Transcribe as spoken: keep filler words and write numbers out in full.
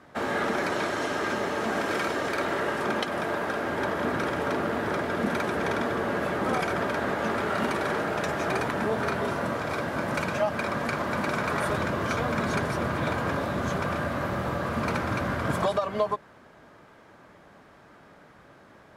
Gospodar mnogo